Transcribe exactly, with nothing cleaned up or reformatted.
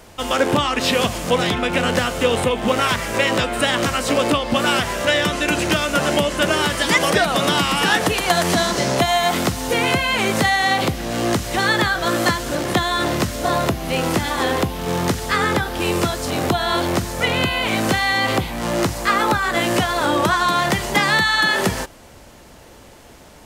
말을 버리셔 오라 이만 가라 다 떼어서 보나 내 넉살 하나씩와 더 보나 내 안대로 죽여 나는 못 살아 잠깐만 해봐라 기억하면 돼 디제이 하나만 바꾼다 Morning time I don't keep much worry me I wanna go on